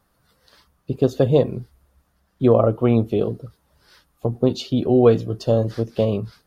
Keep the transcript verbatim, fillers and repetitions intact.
Because for him, you are a green field, from which he always returns with gain.